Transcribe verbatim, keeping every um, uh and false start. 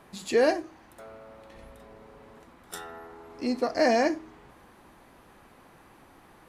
Widzicie? I to E